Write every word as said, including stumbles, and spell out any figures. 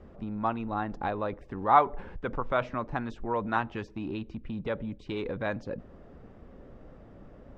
the money lines I like throughout the professional tennis world, not just the A T P W T A events.